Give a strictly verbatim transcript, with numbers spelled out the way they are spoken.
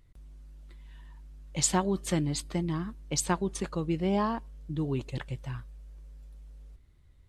Ezagutzen ez dena ezagutzeko bidea dugu ikerketa.